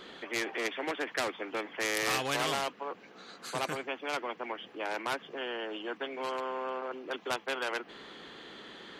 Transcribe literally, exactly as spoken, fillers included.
Es decir, eh, somos scouts, entonces ah, bueno. toda, la, toda la provincia de Sevilla la conocemos. Y además eh, yo tengo el placer de haber